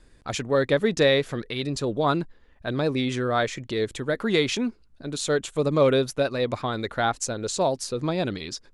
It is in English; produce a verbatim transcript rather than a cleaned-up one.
I should work every day from eight until one, and my leisure I should give to recreation and to search for the motives that lay behind the crafts and assaults of my enemies.